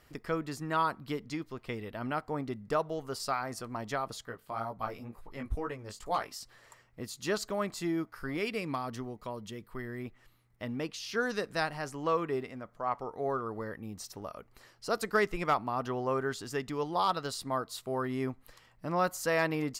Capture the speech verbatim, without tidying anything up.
The code does not get duplicated. I'm not going to double the size of my JavaScript file by in importing this twice. It's just going to create a module called jQuery and make sure that that has loaded in the proper order where it needs to load. So that's a great thing about module loaders, is they do a lot of the smarts for you. And let's say I needed